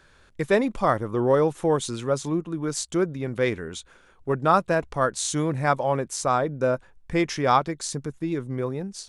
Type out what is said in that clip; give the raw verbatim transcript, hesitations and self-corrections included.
If any part of the royal forces resolutely withstood the invaders, would not that part soon have on its side the patriotic sympathy of millions?